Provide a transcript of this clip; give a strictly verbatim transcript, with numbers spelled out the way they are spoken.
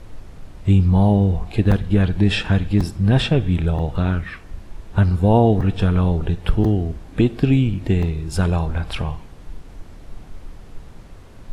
ای ماه که در گردش هرگز نشوی لاغر، انوار جلال تو بدریده ضلالت را.